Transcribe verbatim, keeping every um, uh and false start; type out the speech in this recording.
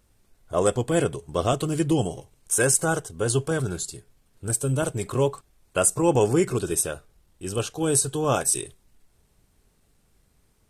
Але попереду багато невідомого. Це старт без упевненості, нестандартний крок та спроба викрутитися із важкої ситуації.